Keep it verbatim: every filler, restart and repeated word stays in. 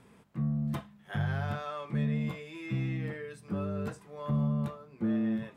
How many years must one man